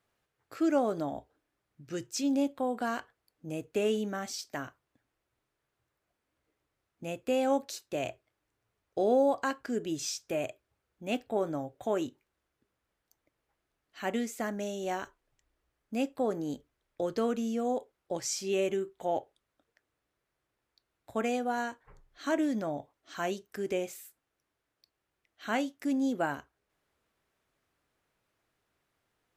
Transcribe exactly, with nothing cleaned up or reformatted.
黒のぶち猫が寝ていました。寝て起きて、大あくびして猫の恋。春雨や猫に踊りを教える子。これは春の俳句です。俳句には